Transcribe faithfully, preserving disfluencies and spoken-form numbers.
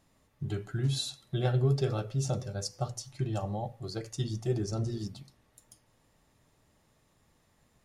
De plus, l'ergothérapie s'intéresse particulièrement aux activités des individus.